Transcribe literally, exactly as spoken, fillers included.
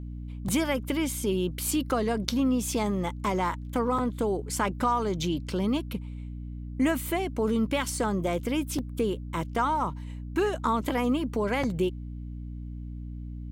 Directrice et psychologue clinicienne à la Toronto Psychology Clinic, le fait pour une personne d'être étiquetée à tort peut entraîner pour elle des